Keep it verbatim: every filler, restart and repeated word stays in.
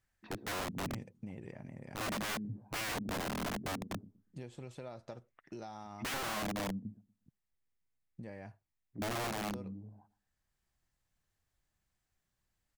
Ni, ni idea, ni idea. Yo solo sé la tar- la... Ya, ya. Tor-